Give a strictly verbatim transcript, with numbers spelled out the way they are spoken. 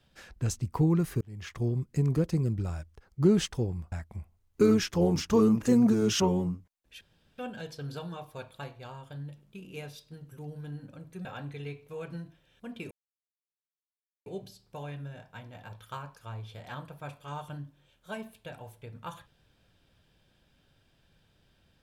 dass die Kohle für den Strom in Göttingen bleibt. Göstromwerken. Östrom strömt in Göschon. Schon als im Sommer vor drei Jahren die ersten Blumen und Gemüse angelegt wurden und die Obstbäume eine ertragreiche Ernte versprachen, reifte auf dem achten